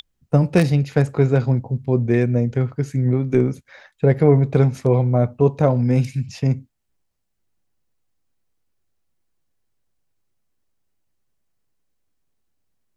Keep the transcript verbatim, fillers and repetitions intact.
Tanta gente faz coisa ruim com poder, né? Então eu fico assim, meu Deus, será que eu vou me transformar totalmente?